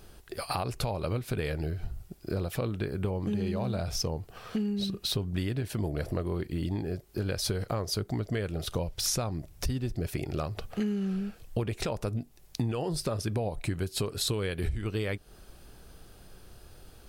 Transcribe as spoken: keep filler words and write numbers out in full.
Ja, allt talar väl för det nu. I alla fall det, de, mm. det jag läser om. Mm. Så, så blir det förmodligen att man går in eller sö, ansöker om ett medlemskap samtidigt med Finland. Mm. Och det är klart att någonstans i bakhuvudet så, så är det hur reagerar